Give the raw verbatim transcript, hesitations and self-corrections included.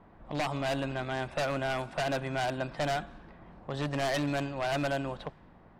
اللهم علمنا ما ينفعنا وانفعنا بما علمتنا وزدنا علما وعملا وتقوى.